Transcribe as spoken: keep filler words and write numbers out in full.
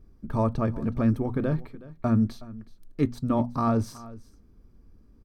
card type in a Planeswalker deck, and it's not as